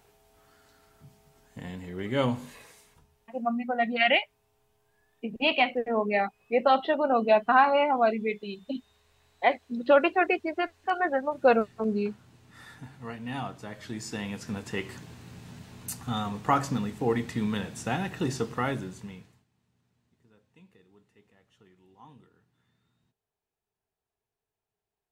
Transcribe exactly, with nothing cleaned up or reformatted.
And here we go. Mummy को लगी अरे ये कैसे हो गया, ये तो अपशगुन हो गया, कहाँ है हमारी बेटी। छोटी छोटी चीजें तो मैं जरूर करूँगी। Right now it's actually saying it's going to take um, approximately forty-two minutes. That actually surprises me because I think it would take actually longer.